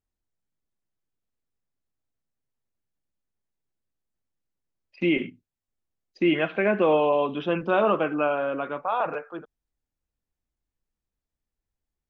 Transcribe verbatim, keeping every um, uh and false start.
Sì, sì, mi ha fregato duecento euro per la, la caparra e poi